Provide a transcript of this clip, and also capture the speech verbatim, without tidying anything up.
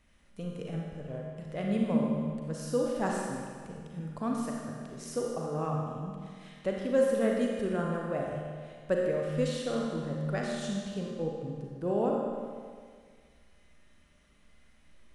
think the emperor, at any moment was so fascinating and consequently so alarming that he was ready to run away, but the official who had questioned him opened the door